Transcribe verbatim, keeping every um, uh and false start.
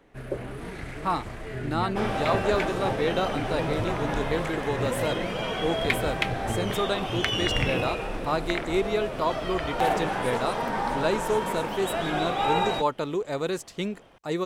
ಹಾಂ, ನಾನು ಯಾವ್ದ್ಯಾವ್ದೆಲ್ಲ ಬೇಡ ಅಂತ ಹೇಳಿ ಒಂದು ಹೇಳ್ಬಿಡ್ಬೋದಾ sir? Okay sir, Sensodyne toothpaste ಬೇಡ, ಹಾಗೆ ಏರಿಯಲ್ ಟಾಪ್ ಲೋಡ್ ಡಿಟರ್ಜೆಂಟ್ ಬೇಡ, ಲೈಝೋಲ್ ಸರ್ಫೇಸ್ ಕ್ಲೀನರ್ ಒಂದು ಬಾಟಲ್ಲು ಎವರೆಸ್ಟ್ ಹಿಂಗ್ ಐವತ್ತು